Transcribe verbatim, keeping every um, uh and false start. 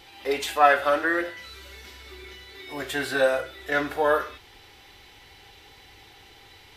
H five hundred, which is a import.